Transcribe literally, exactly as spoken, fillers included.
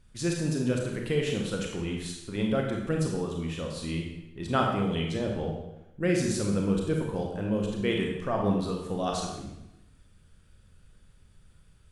Existence and justification of such beliefs, for the inductive principle, as we shall see, is not the only example, raises some of the most difficult and most debated problems of philosophy.